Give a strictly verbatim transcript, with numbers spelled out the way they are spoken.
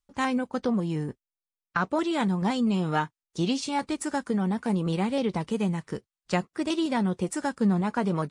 体のことも言う。アポリアの概念はギリシア哲学の中に見られるだけでなく、ジャック・デリダの哲学の中でも